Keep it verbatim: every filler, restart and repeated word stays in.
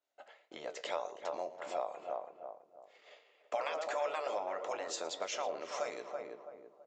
i ett kallt mordfall. På Nattkullen har polisens personskydd